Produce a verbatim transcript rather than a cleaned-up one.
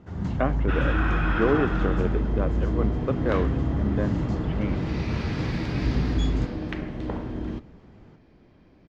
After that, Joey asserted that everyone flipped out and then things changed.